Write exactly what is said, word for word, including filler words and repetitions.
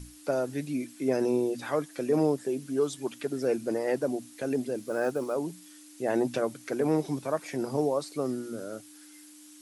حتى فيديو يعني تحاول تكلمه تلاقيه بيصبر كده زي البني آدم وبيتكلم زي البني آدم قوي. يعني انت لو بتكلمه ممكن متعرفش ان هو اصلا